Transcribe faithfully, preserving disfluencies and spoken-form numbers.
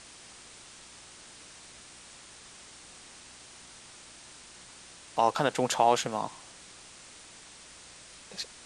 哦，看的中超是吗？